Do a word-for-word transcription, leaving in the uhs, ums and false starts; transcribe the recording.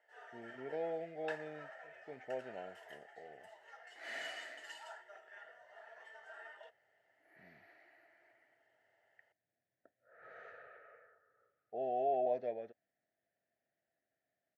그런 거는 조금 좋아하진 않았어. 어. 음. 어, 어, 맞아, 맞아.